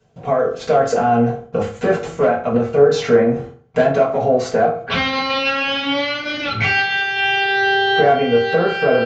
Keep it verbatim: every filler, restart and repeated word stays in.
The part starts on the fifth fret of the third string, bent up a whole step, grabbing the third fret of